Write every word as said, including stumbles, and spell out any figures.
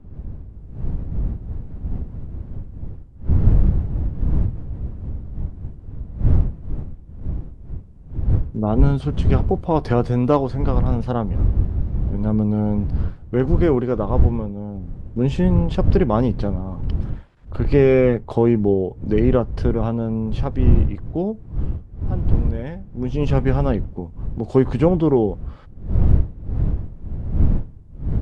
나는 솔직히 합법화가 돼야 된다고 생각을 하는 사람이야. 왜냐면은 외국에 우리가 나가보면은 문신샵들이 많이 있잖아. 그게 거의 뭐 네일 아트를 하는 샵이 있고 한 동네에 문신샵이 하나 있고 뭐 거의 그 정도로